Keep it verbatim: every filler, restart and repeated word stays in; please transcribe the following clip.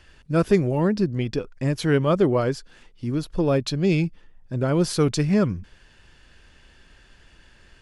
Nothing warranted me to answer him otherwise. He was polite to me, and I was so to him.